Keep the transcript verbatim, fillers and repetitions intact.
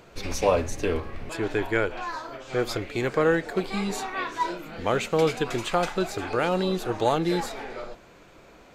Some slides too. Let's see what they've got. We have some peanut butter cookies, marshmallows dipped in chocolate, some brownies or blondies.